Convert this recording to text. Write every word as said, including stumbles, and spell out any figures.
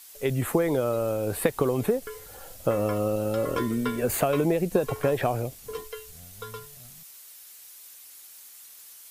Et du foin euh, sec que l'on fait, euh, ça a le mérite d'être pris en charge.